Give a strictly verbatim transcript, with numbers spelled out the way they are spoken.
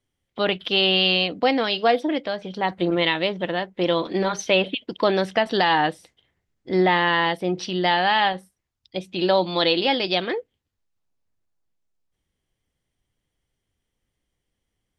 porque, bueno, igual sobre todo si es la primera vez, ¿verdad? Pero no sé si tú conozcas las, las enchiladas estilo Morelia, ¿le llaman?